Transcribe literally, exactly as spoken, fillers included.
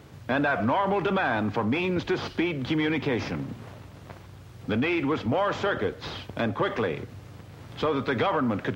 and abnormal demand for means to speed communication. The need was more circuits, and quickly, so that the government could